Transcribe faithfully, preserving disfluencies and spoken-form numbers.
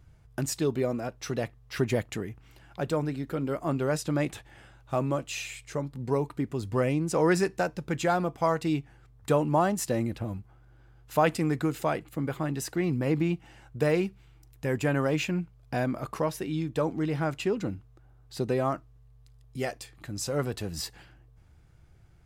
and still be on that tra- trajectory. I don't think you can under- underestimate how much Trump broke people's brains. Or is it that the pajama party don't mind staying at home, fighting the good fight from behind a screen? Maybe they, their generation um, across the E U, don't really have children, so they aren't yet conservatives.